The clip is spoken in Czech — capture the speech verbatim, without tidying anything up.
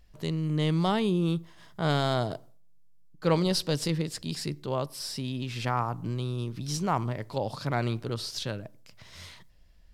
Ty nemají uh, kromě specifických situací žádný význam jako ochranný prostředek.